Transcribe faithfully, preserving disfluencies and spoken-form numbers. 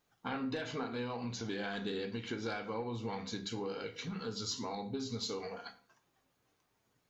I'm definitely open to the idea because I've always wanted to work as a small business owner.